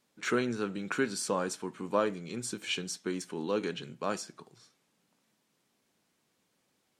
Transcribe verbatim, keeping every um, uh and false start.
Trains have been criticized for providing insufficient space for luggage and bicycles.